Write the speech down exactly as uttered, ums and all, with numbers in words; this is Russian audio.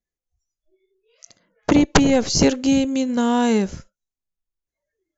припев сергей минаев